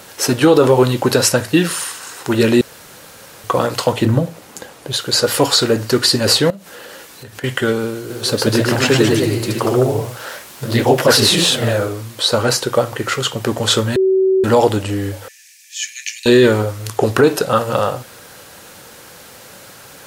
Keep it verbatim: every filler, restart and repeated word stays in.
C'est dur d'avoir une écoute instinctive, il faut y aller quand même tranquillement, puisque ça force la détoxination, et puis que ça, ça peut déclencher des, des, des, gros, des gros processus, mais euh, ça reste quand même quelque chose qu'on peut consommer de l'ordre du... sur une journée euh, complète, un, un,